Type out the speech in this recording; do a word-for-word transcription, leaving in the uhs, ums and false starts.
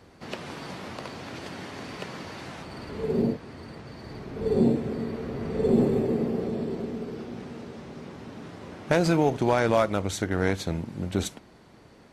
As they walked away, lighting up a cigarette and just